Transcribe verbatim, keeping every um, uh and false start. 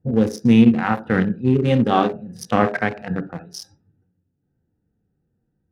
was named after an alien dog in Star Trek Enterprise.